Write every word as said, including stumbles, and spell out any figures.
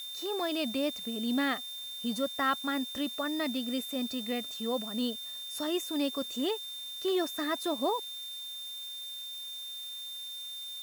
के मैले डेथ भेल्लीमा हिजो तापमान त्रिपन्न डिग्री सेन्टिग्रेड थियो भनी सही सुनेको थिएँ के यो साँचो हो?